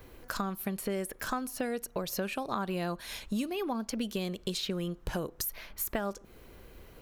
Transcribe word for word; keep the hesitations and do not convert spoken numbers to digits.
conferences, concerts, or social audio, you may want to begin issuing P O Ps, spelled